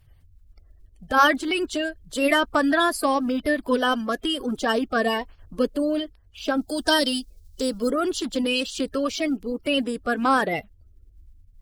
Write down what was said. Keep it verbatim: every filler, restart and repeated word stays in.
दार्जिलिंग च, जेह्‌ड़ा पंदरां सौ मीटर कोला मती ऊँचाई पर ऐ, बलूत, शंकुधारी ते बुरुंश जनेह् शीतोश्ण बूह्टें दी भरमार ऐ।